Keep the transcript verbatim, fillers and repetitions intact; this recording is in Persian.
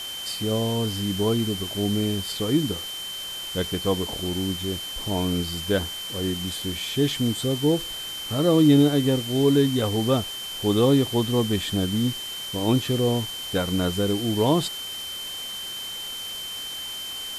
بسیار زیبایی رو به قوم اسرائیل داد. در کتاب خروج پانزده آیه بیست و شش موسی گفت هر آینه اگر قول یهوه خدای خود را بشنوی و آنچه را در نظر او راست